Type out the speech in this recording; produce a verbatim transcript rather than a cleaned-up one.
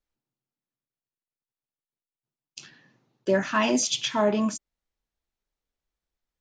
Their highest charting